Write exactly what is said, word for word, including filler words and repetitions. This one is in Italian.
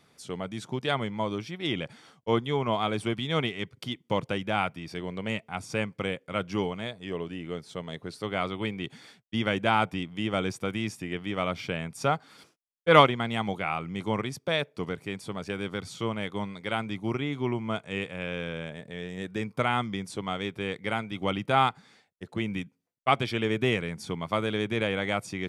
Insomma, discutiamo in modo civile, ognuno ha le sue opinioni e chi porta i dati, secondo me, ha sempre ragione, io lo dico, insomma, in questo caso, quindi viva i dati, viva le statistiche, viva la scienza, però rimaniamo calmi, con rispetto, perché insomma siete persone con grandi curriculum e, eh, ed entrambi, insomma, avete grandi qualità e quindi fatecele vedere, insomma, fatele vedere ai ragazzi che